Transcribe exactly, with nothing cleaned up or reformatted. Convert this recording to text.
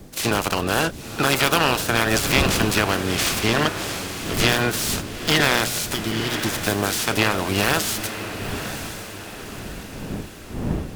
Kino Wronę. No i wiadomo, serial jest większym dziełem niż film, więc ile Stevie Lee w tym serialu jest?